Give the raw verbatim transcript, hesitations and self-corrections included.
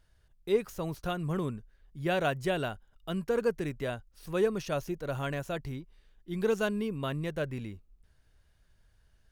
एक संस्थान म्हणून, या राज्याला अंतर्गतरित्या स्वयंशासित राहण्यासाठी इंग्रजांनी मान्यता दिली.